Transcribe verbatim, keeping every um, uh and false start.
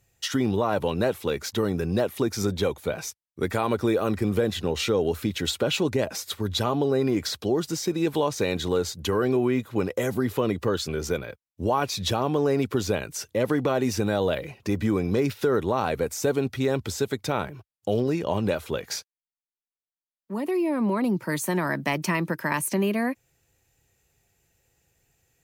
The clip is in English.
Stream live on Netflix during the Netflix is a Joke Fest. The comically unconventional show will feature special guests where John Mulaney explores the city of Los Angeles during a week when every funny person is in it. Watch John Mulaney Presents Everybody's in L A, debuting May third live at seven p.m. Pacific Time, only on Netflix. Whether you're a morning person or a bedtime procrastinator,